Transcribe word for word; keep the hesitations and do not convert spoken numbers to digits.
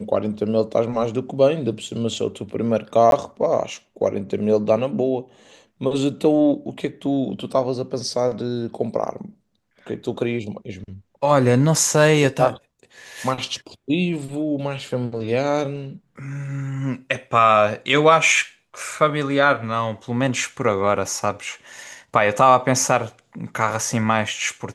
Com quarenta mil estás mais do que bem, ainda por cima se é o teu primeiro carro, pá, acho que quarenta mil dá na boa. Mas então, o que é que tu tu estavas a pensar de comprar? O que é que tu querias mesmo? Olha, não sei, eu tá. Mais desportivo, mais familiar? Hum, epá, eu acho que familiar não, pelo menos por agora, sabes? Pá, eu estava a pensar um carro assim mais desportivo.